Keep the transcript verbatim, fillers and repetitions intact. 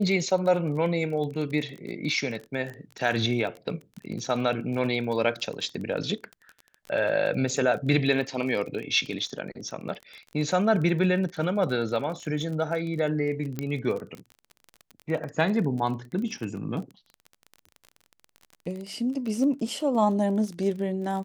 Önce insanların no name olduğu bir, eee, iş yönetme tercihi yaptım. İnsanlar no name olarak çalıştı birazcık. Eee, mesela birbirlerini tanımıyordu işi geliştiren insanlar. İnsanlar birbirlerini tanımadığı zaman sürecin daha iyi ilerleyebildiğini gördüm. Ya, sence bu mantıklı bir çözüm mü? Eee, şimdi bizim iş alanlarımız birbirinden